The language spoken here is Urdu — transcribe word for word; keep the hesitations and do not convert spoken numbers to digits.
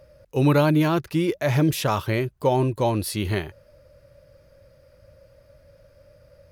عمرانیات کی اہم شاخیں کون کون سی ہیں؟